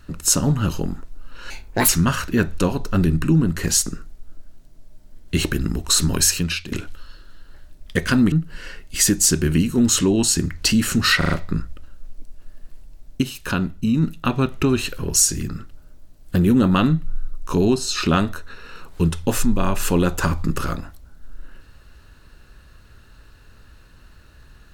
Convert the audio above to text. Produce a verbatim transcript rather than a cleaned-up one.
Zaun herum. Was macht er dort an den Blumenkästen? Ich bin mucksmäuschenstill. Er kann mich, ich sitze bewegungslos im tiefen Schatten. Ich kann ihn aber durchaus sehen. Ein junger Mann, groß, schlank und offenbar voller Tatendrang.